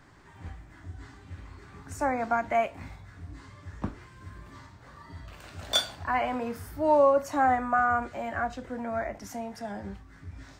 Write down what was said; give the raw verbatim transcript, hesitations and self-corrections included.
Sorry about that. I am a full-time mom and entrepreneur at the same time.